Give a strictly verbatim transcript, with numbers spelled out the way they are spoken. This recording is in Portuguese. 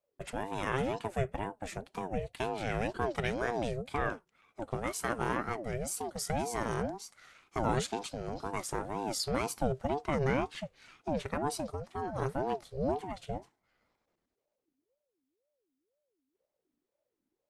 última viagem que eu fui pra Puxuquitauí, eu encontrei um amigo que, ó, eu conversava há dois, cinco, seis anos. É lógico que a gente não conversava isso, mas tudo por internet, a gente acabou se encontrando lá, foi muito, muito divertido.